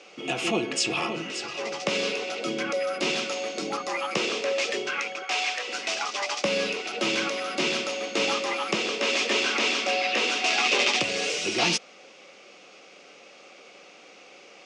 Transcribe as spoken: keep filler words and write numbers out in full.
Erfolg zu haben. Begeistert.